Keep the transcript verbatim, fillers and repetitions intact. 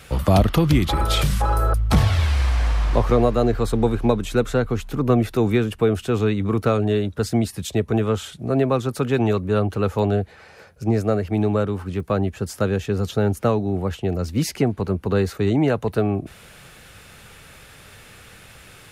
Warto wiedzieć. Ochrona danych osobowych ma być lepsza. Jakoś trudno mi w to uwierzyć, powiem szczerze i brutalnie i pesymistycznie, ponieważ no niemalże codziennie odbieram telefony z nieznanych mi numerów, gdzie pani przedstawia się, zaczynając na ogół właśnie nazwiskiem, potem podaje swoje imię, a potem